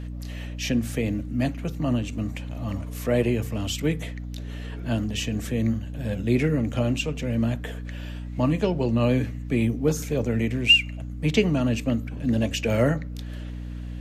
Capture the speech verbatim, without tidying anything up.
Sinn Féin met with management on Friday of last week, and the Sinn Féin uh, leader and council, Jerry Mack Monagle, will now be with the other leaders meeting management in the next hour